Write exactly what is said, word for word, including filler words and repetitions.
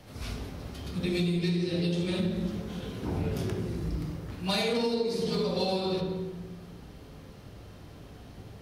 Good evening, ladies and gentlemen. My role is to talk about